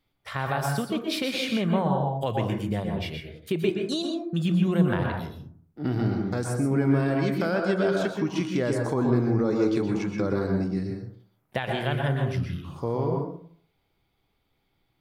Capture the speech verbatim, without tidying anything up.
توسط چشم ما قابل دیدن میشه که به این میگیم نور مرئی. پس نور مرئی فقط یه بخش کوچیکی از کل نوراییه که وجود دارن دیگه. دقیقاً همینجوری. خب